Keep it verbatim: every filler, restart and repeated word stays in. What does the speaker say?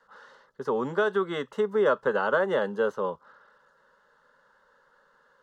그래서 온 가족이 티비 앞에 나란히 앉아서